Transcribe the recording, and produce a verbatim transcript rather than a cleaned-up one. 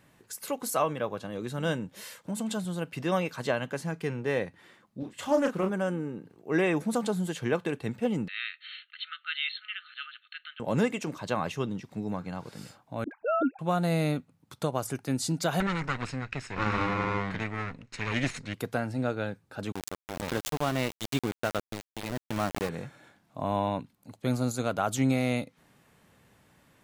스트로크 싸움이라고 하잖아요. 여기서는 홍성찬 선수는 비등하게 가지 않을까 생각했는데 우, 처음에 그러면은 원래 홍성찬 선수의 전략대로 된 편인데 마지막까지 승리를 가져가지 못했던 점 어느 게 좀 가장 아쉬웠는지 궁금하긴 하거든요. 어, 초반에부터 봤을 땐 진짜 할만하다고 생각했어요. 음. 그리고 제가 이길 수도 있겠다는 생각을 가지고 그래 초반에 이기고 있다가 이기긴 했지만 네네. 어, 국병 선수가 나중에